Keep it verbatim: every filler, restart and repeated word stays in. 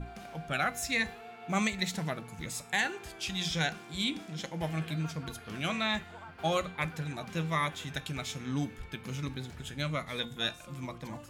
operację. Mamy ileś tam warunków. Jest AND, czyli że i, że oba warunki muszą być spełnione. Or, alternatywa, czyli takie nasze lub, tylko że lub jest wykluczeniowe, ale w, w matematyce